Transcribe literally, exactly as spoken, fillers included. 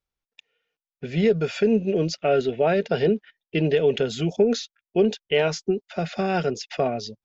Wir befinden uns also weiterhin in der Untersuchungs- und ersten Verfahrensphase.